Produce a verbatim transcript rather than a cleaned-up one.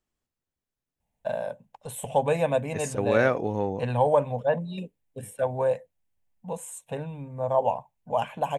آه، الصحوبية ما بين ال- السواق وهو. اللي هو المغني والسواق. بص، فيلم روعة، وأحلى حاجة